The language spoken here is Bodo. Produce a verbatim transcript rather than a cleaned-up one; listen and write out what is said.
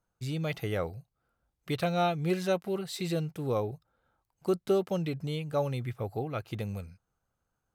जि मायथाइयाव, बिथाङा मिर्जापुर सीजन टू आव गुड्डु पन्डितनि गावनि बिफावखौ लाखिदोंमोन।